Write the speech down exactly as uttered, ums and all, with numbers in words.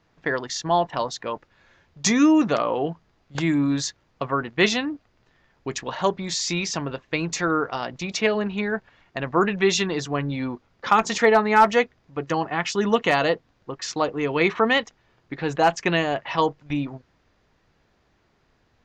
fairly small telescope. Do, though, use averted vision, which will help you see some of the fainter uh, detail in here. And averted vision is when you concentrate on the object, but don't actually look at it. Look slightly away from it, because that's going to help the